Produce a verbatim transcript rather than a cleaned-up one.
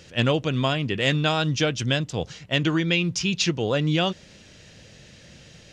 and open-minded and non-judgmental, and to remain teachable and young.